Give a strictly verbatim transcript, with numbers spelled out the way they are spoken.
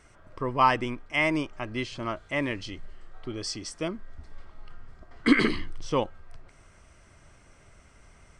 providing any additional energy to the system. So